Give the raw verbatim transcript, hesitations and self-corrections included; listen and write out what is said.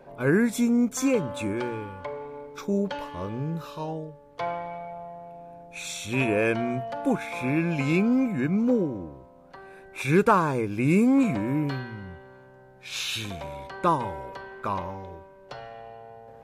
而今渐觉出蓬蒿。时人不识凌云木，直待凌云始道高。